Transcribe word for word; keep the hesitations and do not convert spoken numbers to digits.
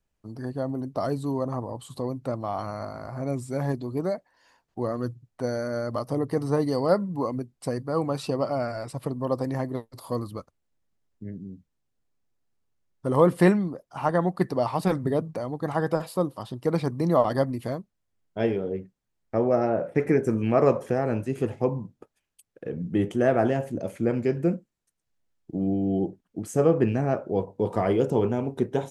انت كده كده اعمل اللي انت عايزه، وانا هبقى مبسوط وانت مع هنا الزاهد وكده. وقامت آه، بعتها له كده زي جواب، وقامت سايباه وماشيه بقى، سافرت بره تاني، هاجرت خالص بقى. م-م. فاللي هو الفيلم حاجه ممكن تبقى حصلت بجد، او ممكن حاجه تحصل، فعشان كده شدني وعجبني، فاهم؟ ايوه ايوه. هو فكره المرض فعلا دي في الحب بيتلعب عليها في الافلام جدا، و... وبسبب انها و- واقعيتها وانها ممكن تحصل